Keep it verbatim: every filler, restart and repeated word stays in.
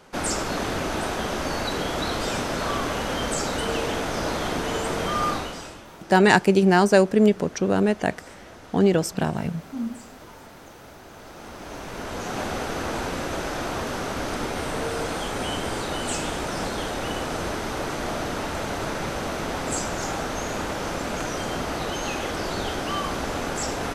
A keď ich naozaj úprimne počúvame, tak oni rozprávajú.